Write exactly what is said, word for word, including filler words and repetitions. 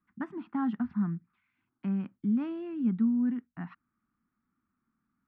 بس محتاج أفهم آآ ليه يدور